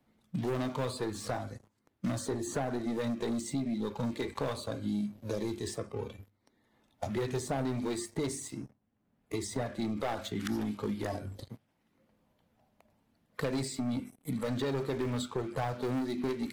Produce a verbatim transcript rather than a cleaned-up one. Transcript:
Buona cosa è il sale, ma se il sale diventa insipido, con che cosa gli darete sapore? Abbiate sale in voi stessi e siate in pace gli uni con gli altri. Carissimi, il Vangelo che abbiamo ascoltato è uno di quelli